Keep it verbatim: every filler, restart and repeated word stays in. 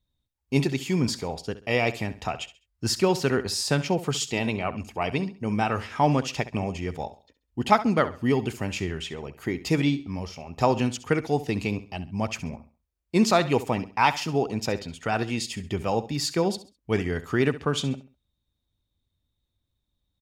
into the human skills that A I can't touch, the skills that are essential for standing out and thriving, no matter how much technology evolved. We're talking about real differentiators here, like creativity, emotional intelligence, critical thinking, and much more. Inside, you'll find actionable insights and strategies to develop these skills, whether you're a creative person,